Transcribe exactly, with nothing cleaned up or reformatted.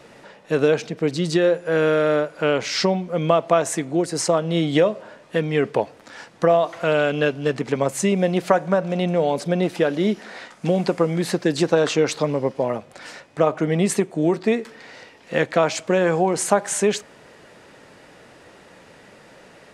Edhe është një përgjigje shumë ma pa sigur se sa një jo e mirë po. Pra në diplomaci me një fragment, me një nuancë, me një fjali, mund të përmyset e gjitha që është thonë më përpara. Pra kryeministri Kurti e ka shprehur saktësisht